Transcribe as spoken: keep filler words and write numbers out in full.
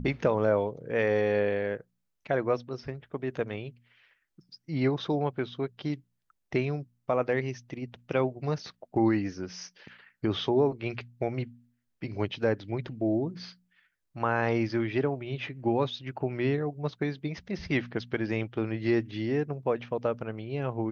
Então, Léo, é... cara, eu gosto bastante de comer também. E eu sou uma pessoa que tem um paladar restrito para algumas coisas. Eu sou alguém que come em quantidades muito boas, mas eu geralmente gosto de comer algumas coisas bem específicas. Por exemplo, no dia a dia não pode faltar para mim arroz